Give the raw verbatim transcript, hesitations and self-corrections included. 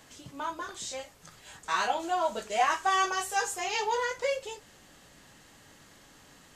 keep my mouth shut. I don't know, but there I find myself saying what I'm thinking.